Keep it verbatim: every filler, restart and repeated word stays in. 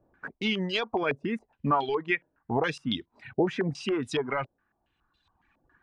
и не платить налоги в России. В общем, все те граждане,